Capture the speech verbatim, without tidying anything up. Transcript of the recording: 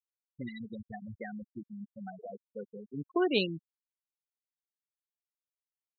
shenanigans that went down this weekend for my wife's birthday, including